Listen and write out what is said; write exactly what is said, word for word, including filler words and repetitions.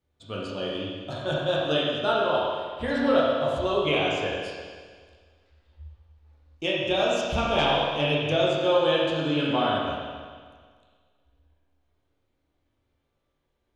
husband's lady. Ladies, not at all. Here's what a, a flow gas is. It does come out and it does go into the environment.